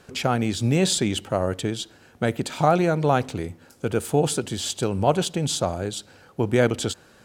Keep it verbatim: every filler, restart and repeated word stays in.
Chinese near-seas priorities make it highly unlikely that a force that is still modest in size will be able to